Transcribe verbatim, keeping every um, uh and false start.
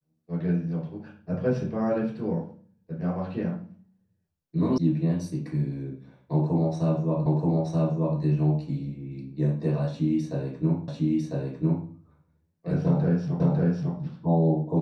Organiser entre vous. Après, c'est pas un lève-tôt, hein. Tu bien remarqué, hein. Non, ce qui est bien, c'est que on commence à avoir on commence à avoir des gens qui qui interagissent avec nous agissent avec nous et Ouais, c'est bon, intéressant, c'est intéressant. on